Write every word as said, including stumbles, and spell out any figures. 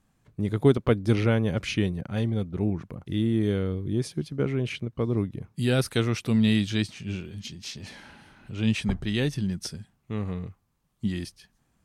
Не какое-то поддержание общения, а именно дружба. И э, есть ли у тебя женщины-подруги? Я скажу, что у меня есть жен... женщины-приятельницы. Угу. Есть.